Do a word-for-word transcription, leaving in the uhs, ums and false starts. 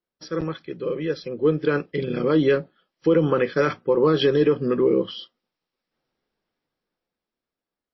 Las armas que todavía se encuentran en la bahía fueron manejadas por balleneros noruegos.